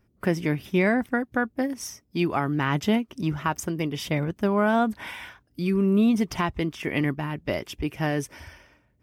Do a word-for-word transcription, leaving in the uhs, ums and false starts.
because you're here for a purpose. You are magic. You have something to share with the world. You need to tap into your inner bad bitch, because